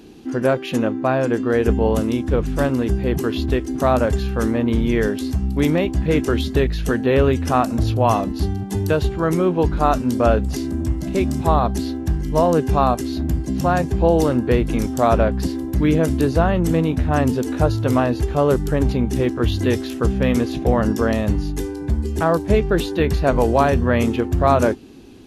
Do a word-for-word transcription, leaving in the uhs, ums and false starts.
production of biodegradable and eco-friendly paper stick products for many years. We make paper sticks for daily cotton swabs, dust removal cotton buds, cake pops, lollipops, flagpole and baking products. We have designed many kinds of customized color printing paper sticks for famous foreign brands. Our paper sticks have a wide range of products